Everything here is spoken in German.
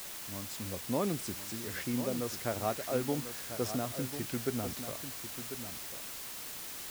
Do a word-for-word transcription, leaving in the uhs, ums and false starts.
neunzehnhundertneunundsiebzig erschien dann das Karat-Album, das nach dem Titel benannt war.